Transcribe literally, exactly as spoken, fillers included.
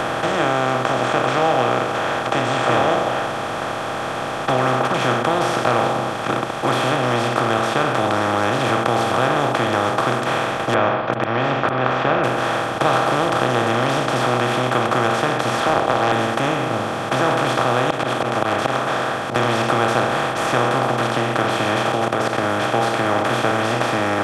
euh, pour faire genre euh, des différents. Pour le coup, je pense, alors, au sujet de musique commerciale, pour donner mon avis, je pense vraiment qu'il y a un côté, il y a des musiques commerciales. Par contre, il y a des musiques qui sont définies comme commerciales qui sont en réalité bien plus travaillées que ce qu'on pourrait dire des musiques commerciales. C'est un peu compliqué comme sujet, je trouve, parce que je pense qu'en plus la musique, c'est